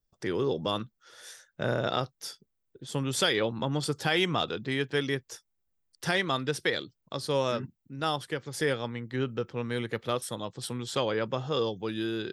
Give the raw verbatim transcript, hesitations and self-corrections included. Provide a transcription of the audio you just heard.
och Urban. Uh, att, som du säger, man måste tajma det. Det är ju ett väldigt tajmande spel. Alltså, mm. när ska jag placera min gubbe på de olika platserna? För som du sa, jag behöver ju